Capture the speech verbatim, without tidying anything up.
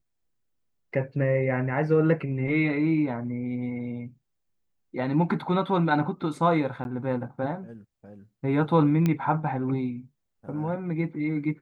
كانت ما- يعني عايز اقول لك ان هي ايه يعني، يعني ممكن تكون اطول من- انا كنت قصير خلي بالك فاهم. حلو حلو. هي اطول مني بحبة حلوين. تمام. فالمهم جيت ايه جيت